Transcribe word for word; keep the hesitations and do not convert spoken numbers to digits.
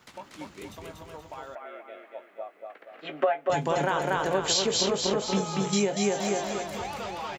Fuck you, bitch. Don't ever fire at me again. Ебать, ебать, вообще просто пиздец.